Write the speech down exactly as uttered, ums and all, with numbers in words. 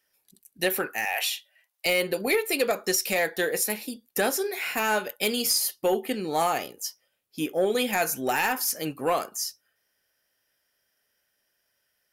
different Ash. And the weird thing about this character is that he doesn't have any spoken lines. He only has laughs and grunts.